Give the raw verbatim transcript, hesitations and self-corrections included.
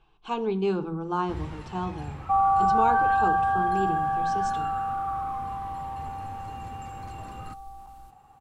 Henry knew of a reliable hotel there, and Margaret hoped for a meeting with her sister.